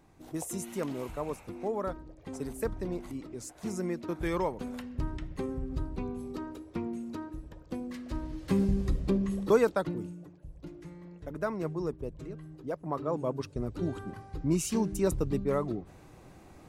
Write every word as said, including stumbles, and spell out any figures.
Бессистемное руководство повара с рецептами и эскизами татуировок. Кто я такой? Когда мне было пять лет, я помогал бабушке на кухне, месил тесто для пирогов.